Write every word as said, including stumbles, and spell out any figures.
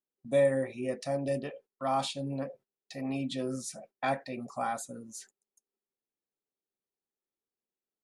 There he attended Roshan Taneja's acting classes.